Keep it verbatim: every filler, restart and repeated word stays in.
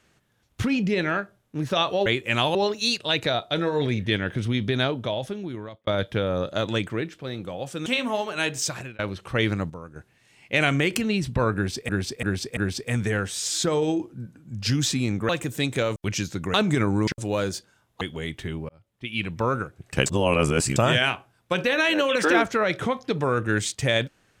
pre-dinner. We thought, well, great, and I'll we'll eat like a an early dinner because we've been out golfing. We were up at uh, at Lake Ridge playing golf, and came home and I decided I was craving a burger. And I'm making these burgers, and they're so juicy and great. All I could think of, which is the great, I'm gonna ruin was a great way to uh, to eat a burger. Ted, a lot of this time. Yeah, but then I That's noticed true. after I cooked the burgers, Ted,